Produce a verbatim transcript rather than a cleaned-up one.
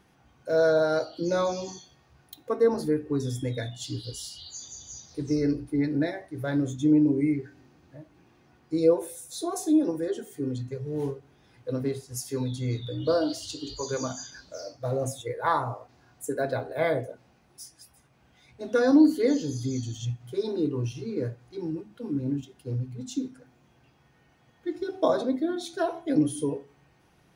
uh, não podemos ver coisas negativas que, de, que, né, que vai nos diminuir. Né? E eu sou assim, eu não vejo filme de terror, eu não vejo esses filmes de bang bang, esse tipo de programa, uh, Balanço Geral, Cidade Alerta. Então eu não vejo vídeos de quem me elogia e muito menos de quem me critica. Porque pode me criticar, eu não sou